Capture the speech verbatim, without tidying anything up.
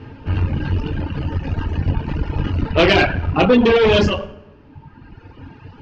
Okay, I've been doing this